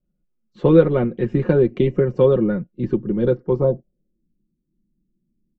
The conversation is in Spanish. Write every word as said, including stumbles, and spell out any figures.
Sutherland es hija de Kiefer Sutherland y su primera esposa,